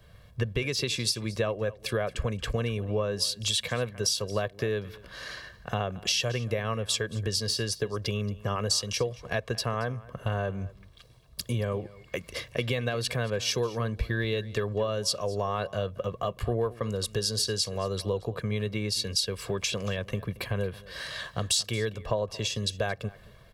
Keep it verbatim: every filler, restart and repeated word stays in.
The biggest issues that we dealt with throughout twenty twenty was just kind of the selective um, shutting down of certain businesses that were deemed non-essential at the time. Um, you know, again, that was kind of a short-run period. There was a lot of, of uproar from those businesses and a lot of those local communities, and so fortunately, I think we've kind of um, scared the politicians back